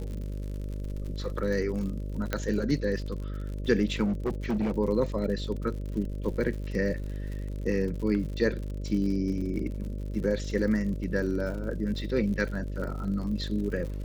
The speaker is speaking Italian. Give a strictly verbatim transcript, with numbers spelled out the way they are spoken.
non saprei, un, una casella di testo, già lì c'è un po' più di lavoro da fare, soprattutto perché eh, poi certi diversi elementi del, di un sito internet hanno misure